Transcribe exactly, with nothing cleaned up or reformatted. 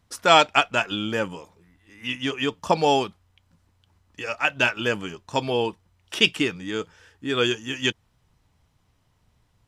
start at that level. You, you, you come out you're at that level. You come out kicking. You, you know, you, you, you